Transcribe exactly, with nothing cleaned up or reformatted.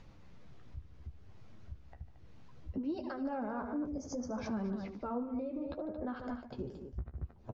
Wie andere Arten ist es wahrscheinlich baumlebend und nachtaktiv.